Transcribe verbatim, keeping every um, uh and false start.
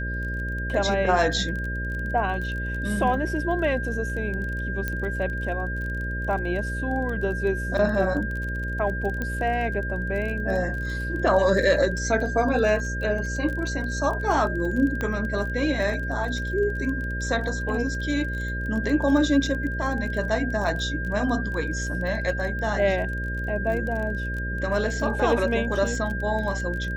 que ela é idade. idade. Uhum. Só nesses momentos, assim, que você percebe que ela tá meio surda, às vezes uhum. tá um pouco cega também, né? É. Então, de certa forma, ela é cem por cento saudável. O único problema que ela tem é a idade, que tem certas coisas é. que não tem como a gente evitar, né? Que é da idade. Não é uma doença, né? É da idade. É, é da idade. Então ela é saudável, ela tem um coração bom, a saúde